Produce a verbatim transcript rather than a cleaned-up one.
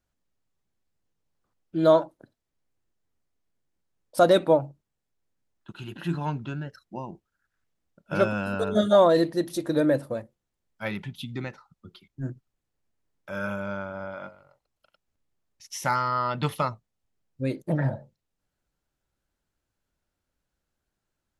Non, ça dépend. Donc il est plus grand que deux mètres. Waouh. Je pense que Euh, non, non, elle est plus petite que deux mètres, ouais. Ah, il est plus petit que deux mètres. Ok. Hmm. Euh, C'est un dauphin. Oui.